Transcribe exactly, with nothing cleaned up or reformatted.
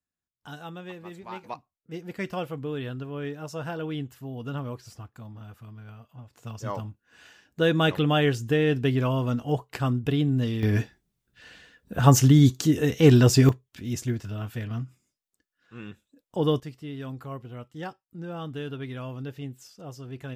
Ja, men vi, vi, vi, va, va? vi, vi kan ju ta det från början. Det var ju, alltså Halloween två, den har vi också snackat om här för mig. Vi har haft ett avsnitt om. Då är Michael ja. Myers död, begraven, och han brinner ju. Hans lik eldas ju upp i slutet av den här filmen. Mm. Och då tyckte ju John Carpenter att ja, nu är han död och begraven. Det finns, alltså vi kan